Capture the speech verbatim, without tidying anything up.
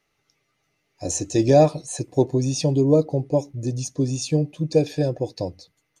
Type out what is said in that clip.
À cet égard, cette proposition de loi comporte des dispositions tout à fait importantes.